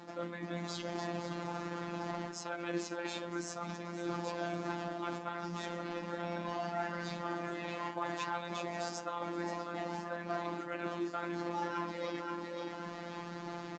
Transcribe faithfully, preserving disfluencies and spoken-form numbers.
Filming extremes, so meditation was something new. I found you quite challenging to start with, but then incredibly valuable.